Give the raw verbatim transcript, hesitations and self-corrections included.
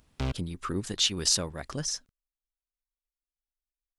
Can you prove that she was so reckless?